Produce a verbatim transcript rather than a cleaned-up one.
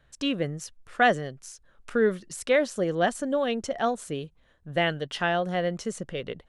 Stephen's presence proved scarcely less annoying to Elsie than the child had anticipated.